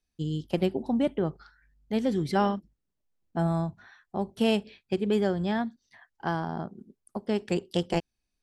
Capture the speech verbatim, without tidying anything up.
thì cái đấy cũng không biết được, đấy là rủi ro. Ờ, ok, thế thì bây giờ nhá. Ờ, ok, cái cái cái